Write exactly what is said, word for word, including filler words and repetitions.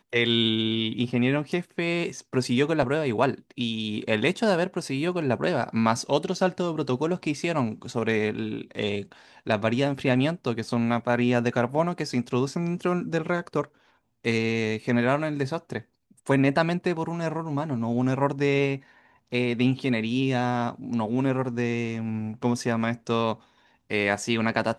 El ingeniero en jefe s- prosiguió con la prueba igual. Y el hecho de haber proseguido con la prueba, más otros saltos de protocolos que hicieron sobre el, eh, las varillas de enfriamiento, que son unas varillas de carbono que se introducen dentro del reactor, eh, generaron el desastre. Fue netamente por un error humano, no hubo un error de, eh, de ingeniería, no hubo un error de, mm, ¿cómo se llama esto? Eh, así, una catástrofe